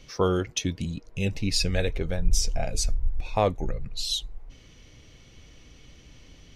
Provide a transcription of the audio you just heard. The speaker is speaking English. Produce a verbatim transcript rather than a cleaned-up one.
refer to the anti-Semitic events as pogroms.